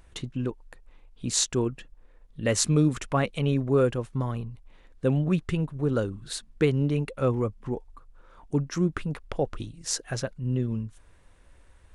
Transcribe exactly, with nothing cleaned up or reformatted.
look he stood, less moved by any word of mine than weeping willows bending o'er a brook, or drooping poppies as at noon.